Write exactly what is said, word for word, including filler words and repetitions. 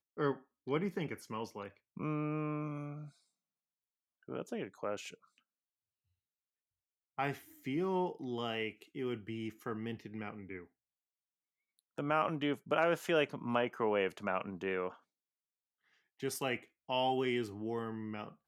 Or what do you think it smells like? Mm, that's a good question. I feel like it would be fermented Mountain Dew. The Mountain Dew, but I would feel like microwaved Mountain Dew. Just like always warm Mountain.